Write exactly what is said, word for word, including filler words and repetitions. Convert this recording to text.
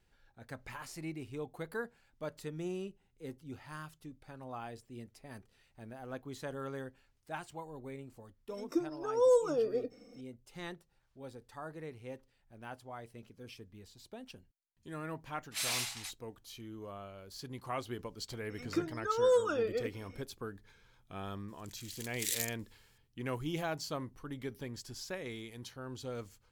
a capacity to heal quicker. But to me, it you have to penalize the intent. And that, like we said earlier, that's what we're waiting for. Don't penalize the injury. The intent was a targeted hit, and that's why I think there should be a suspension. You know, I know Patrick Johnson spoke to uh, Sidney Crosby about this today because the Canucks are going to be taking on Pittsburgh um, on Tuesday night. And, you know, he had some pretty good things to say in terms of